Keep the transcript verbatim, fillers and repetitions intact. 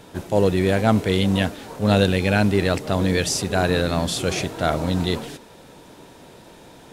Il polo di Via Campegna, una delle grandi realtà universitarie della nostra città, quindi